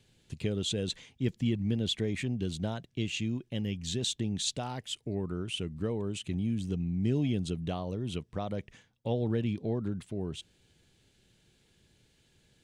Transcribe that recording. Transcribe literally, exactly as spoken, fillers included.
Dakota says if the administration does not issue an existing stocks order so growers can use the millions of dollars of product already ordered for